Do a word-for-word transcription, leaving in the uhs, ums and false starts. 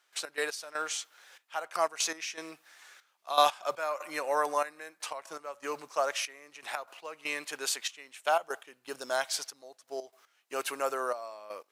percent data centers, had a conversation uh, about you know, our alignment, talked to them about the Open Cloud Exchange and how plugging into this Exchange fabric could give them access to multiple, you know, to another uh,